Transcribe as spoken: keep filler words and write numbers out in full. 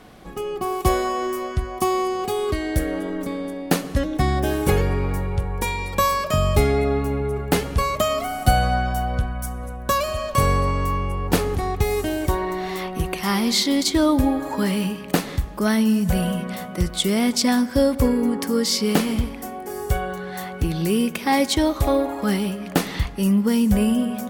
一开始就误会关于你的倔强和不妥协，一离开就后悔，因为你